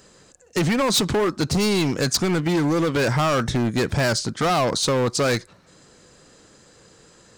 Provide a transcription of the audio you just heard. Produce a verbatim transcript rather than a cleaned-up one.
if you don't support the team, it's going to be a little bit hard to get past the drought. So it's like,